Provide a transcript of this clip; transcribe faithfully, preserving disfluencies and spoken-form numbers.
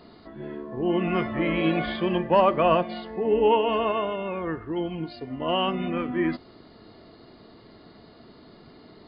Un viņš un bagāts spožums man vis